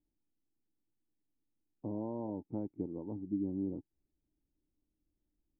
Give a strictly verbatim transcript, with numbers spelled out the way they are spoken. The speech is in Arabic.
اه فاكر، الرقص دي جميلة.